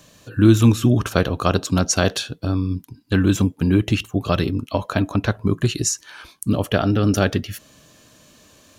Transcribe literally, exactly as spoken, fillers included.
Lösung sucht, vielleicht auch gerade zu einer Zeit ähm, eine Lösung benötigt, wo gerade eben auch kein Kontakt möglich ist. Und auf der anderen Seite die